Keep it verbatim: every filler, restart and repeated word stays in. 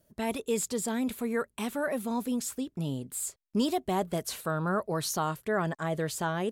Bed is designed for your ever-evolving sleep needs. Need a bed that's firmer or softer on either side?